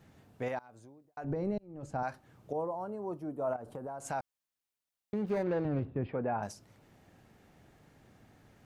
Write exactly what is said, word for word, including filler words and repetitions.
به افزود در بین این نسخ قرآنی وجود دارد که در صفحه این جمله نوشته شده است: